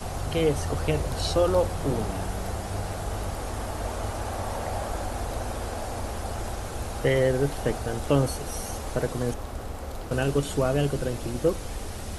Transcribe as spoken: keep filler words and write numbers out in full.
que escoger solo una. Perfecto, entonces, para comenzar con algo suave, algo tranquilito,